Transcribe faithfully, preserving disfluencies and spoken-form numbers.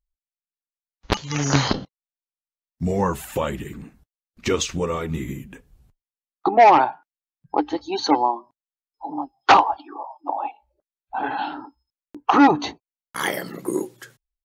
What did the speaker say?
More fighting. Just what I need. Gamora, what took you so long? Oh my god, you're all annoying. Groot! I am Groot.